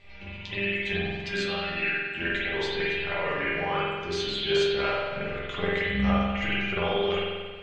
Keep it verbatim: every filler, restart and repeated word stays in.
And you can design your, your candlestick however you want. This is just uh, a quick uh, traditional look.